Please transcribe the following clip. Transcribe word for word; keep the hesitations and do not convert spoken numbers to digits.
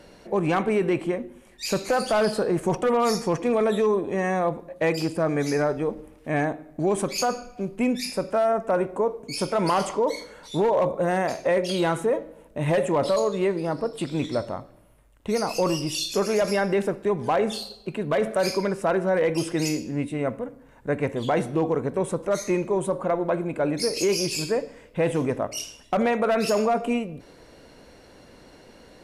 और यहाँ पे ये देखिए सत्रह तारीख फोस्टर वाला फोस्टिंग वाला जो एग था मेरा जो वो सत्रह तीन सत्रह तारीख को सत्रह मार्च को वो एग यहाँ से हैच हुआ था और ये यहाँ पर चिक निकला था, ठीक है ना। और टोटली आप यहाँ देख सकते हो बाईस इक्कीस बाईस तारीख को मैंने सारे सारे एग उसके नीचे यहाँ पर रखे थे, बाईस दो को रखे थे, तो सत्रह तीन को सब खराब हो बाकी निकाल लिए थे, एक इसमें से हैच हो गया था। अब मैं बताना चाहूँगा कि